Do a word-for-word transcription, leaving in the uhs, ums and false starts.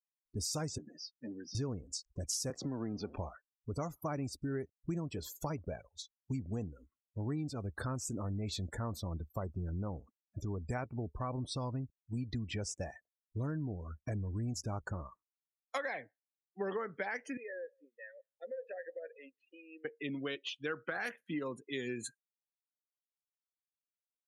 decisiveness, and resilience that sets Marines apart. With our fighting spirit, we don't just fight battles, we win them. Marines are the constant our nation counts on to fight the unknown. And through adaptable problem solving, we do just that. Learn more at marines dot com. Okay, we're going back to the N F C now. I'm going to talk about a team in which their backfield is